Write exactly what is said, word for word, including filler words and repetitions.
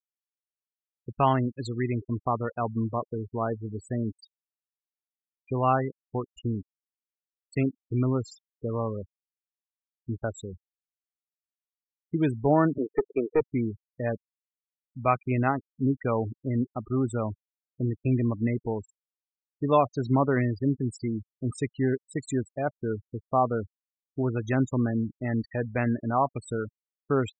The following is a reading from Father Alban Butler's Lives of the Saints. July fourteenth. Saint Camillus Scaurus, Confessor. He was born in fifteen fifty at Bacchianico in Abruzzo, in the Kingdom of Naples. He lost his mother in his infancy, and six, year, six years after, his father, who was a gentleman and had been an officer, first